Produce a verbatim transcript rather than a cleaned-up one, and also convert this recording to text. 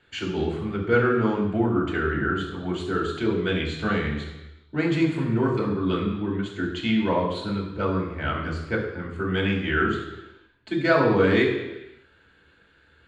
From the better-known Border Terriers, of which there are still many strains, ranging from Northumberland, where Mister T. Robson of Bellingham has kept them for many years, to Galloway,